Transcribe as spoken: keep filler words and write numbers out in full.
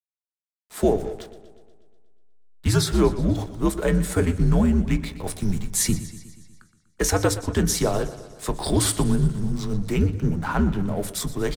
Vorwort. Dieses Hörbuch wirft einen völlig neuen Blick auf die Medizin. Es hat das Potenzial, Verkrustungen in unserem Denken und Handeln aufzubrechen